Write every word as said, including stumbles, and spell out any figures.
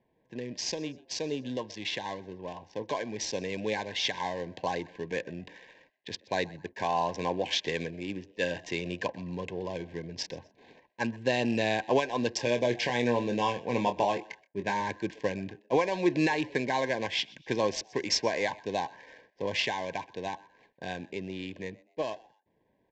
afternoon. Sonny, Sonny loves his showers as well, so I got him with Sonny, and we had a shower and played for a bit, and just played with the cars, and I washed him, and he was dirty, and he got mud all over him and stuff. And then uh, I went on the turbo trainer on the night, went on my bike with our good friend. I went on with Nathan Gallagher, and I because I was pretty sweaty after that, so I showered after that um, in the evening. But